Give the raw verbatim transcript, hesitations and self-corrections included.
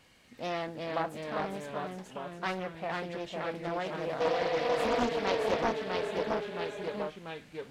And, and lots of times, times, times on your passage, you have no idea. Sometimes you might see it, sometimes you might see it, sometimes you might see it, sometimes you might get